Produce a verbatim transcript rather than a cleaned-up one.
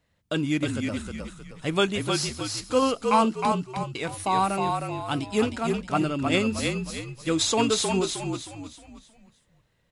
in hierdie gedig. Hy wil die verskil aantoon aan die ervaring aan die een kant wanneer 'n mens jou sondes moet